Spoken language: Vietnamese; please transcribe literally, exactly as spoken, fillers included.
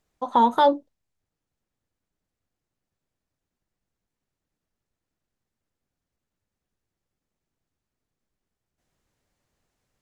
Có khó không?